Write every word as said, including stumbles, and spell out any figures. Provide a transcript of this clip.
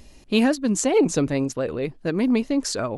He has been saying some things lately that made me think so.